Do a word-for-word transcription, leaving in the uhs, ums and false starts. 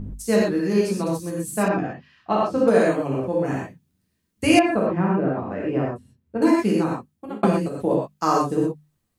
ser du liksom något som inte stämmer. Ja, så börjar de hålla på med det här. Det som händer är att den här kvinnan, hon har bara hittat på alltihop.